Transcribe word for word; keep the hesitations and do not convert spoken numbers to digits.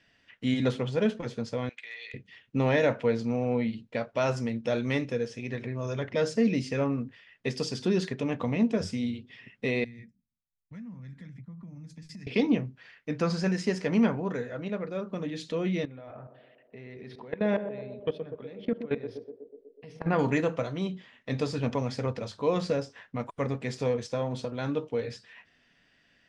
Y los profesores pues pensaban que no era pues muy capaz mentalmente de seguir el ritmo de la clase y le hicieron estos estudios que tú me comentas y eh, bueno, él calificó como una especie de genio. Entonces él decía, es que a mí me aburre. A mí la verdad cuando yo estoy en la eh, escuela, eh, incluso en el colegio, pues es tan aburrido para mí. Entonces me pongo a hacer otras cosas. Me acuerdo que esto estábamos hablando pues